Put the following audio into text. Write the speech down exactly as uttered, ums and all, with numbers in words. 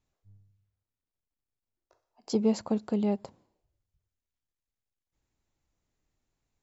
а тебе сколько лет